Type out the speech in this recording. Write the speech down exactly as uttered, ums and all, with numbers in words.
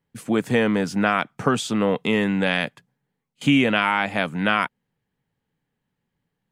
with him is not personal in that he and I have not